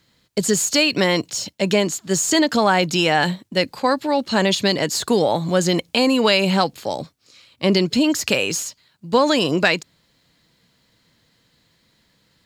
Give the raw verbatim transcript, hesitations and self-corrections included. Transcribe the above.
It's a statement against the cynical idea that corporal punishment at school was in any way helpful. And in Pink's case, bullying by